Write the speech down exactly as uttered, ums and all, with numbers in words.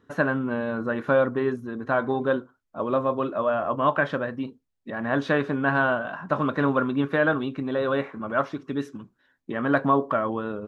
مثلا زي فاير بيز بتاع جوجل، او لافابول، او او مواقع شبه دي؟ يعني هل شايف انها هتاخد مكان المبرمجين فعلا، ويمكن نلاقي واحد ما بيعرفش يكتب اسمه يعمل لك موقع